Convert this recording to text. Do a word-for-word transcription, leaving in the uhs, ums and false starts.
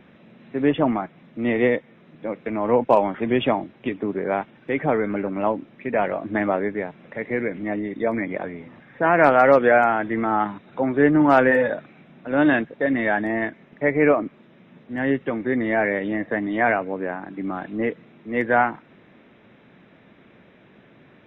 စစ်ဘေးရှောင်မှာနေတဲ့ကျွန်တော်တို့အပေါင်းစစ်ဘေးရှောင်ပြည်သူတွေကဒိတ်ခါတွေမလုံလောက်ဖြစ်တာတော့အမှန်ပါပဲဗျာခက်ခဲတွေအများကြီးရောက်နေကြပြီစားတာကတော့ဗျာဒီမှာကုန်စည်နှုန်းကလည်းအလွန်လန်တက်နေတာနဲ့ခက်ခဲတော့အများကြီးကြုံတွေ့နေရတယ်ရင်ဆိုင်နေရတာပေါ့ဗျာဒီမှာနေနေသား